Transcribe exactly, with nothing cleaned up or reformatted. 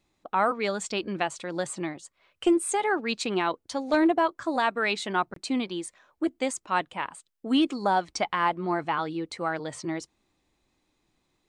Our real estate investor listeners, consider reaching out to learn about collaboration opportunities with this podcast. We'd love to add more value to our listeners.